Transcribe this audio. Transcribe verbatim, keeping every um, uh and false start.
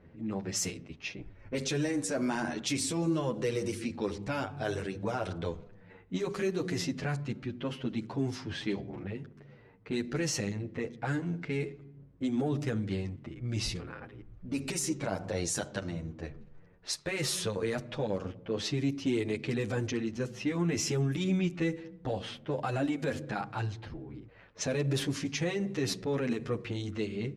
nove sedici. Eccellenza, ma ci sono delle difficoltà al riguardo? Io credo che si tratti piuttosto di confusione che è presente anche in molti ambienti missionari. Di che si tratta esattamente? Spesso e a torto si ritiene che l'evangelizzazione sia un limite posto alla libertà altrui. Sarebbe sufficiente esporre le proprie idee